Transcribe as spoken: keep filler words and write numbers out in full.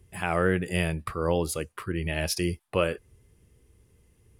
Howard and Pearl is like pretty nasty, but